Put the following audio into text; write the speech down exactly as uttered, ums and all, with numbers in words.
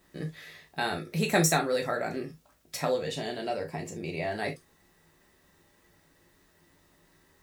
Um, he comes down really hard on television and other kinds of media, and I